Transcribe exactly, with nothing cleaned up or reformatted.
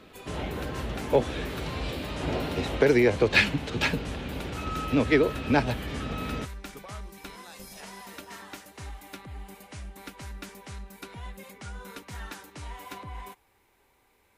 Oh, es pérdida total, total. No quedó nada.